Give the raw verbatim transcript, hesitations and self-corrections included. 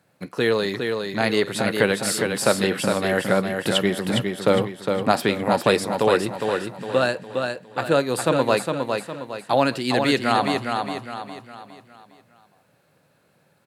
Clearly, clearly, ninety-eight percent of critics, critics, seventy-eight percent of America, America disagrees with me. So, so not speaking from a place of authority. authority. But, but I feel like it was some of like, some of like, I wanted to either be a drama,